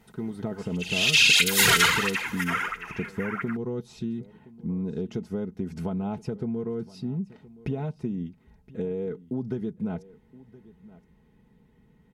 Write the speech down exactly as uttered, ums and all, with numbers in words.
Так саме так. Третій в четвертому році, четвертий в дванадцятому році, п'ятий у дев'ятнадцятому.